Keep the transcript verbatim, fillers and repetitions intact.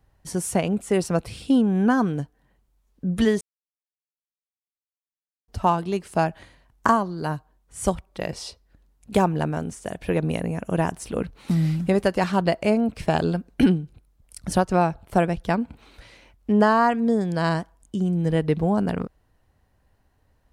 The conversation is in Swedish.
så sänkt så är det som att hinnan blir taglig för alla sorters gamla mönster, programmeringar och rädslor. Mm. Jag vet att jag hade en kväll, jag tror att det var förra veckan, när mina inre demoner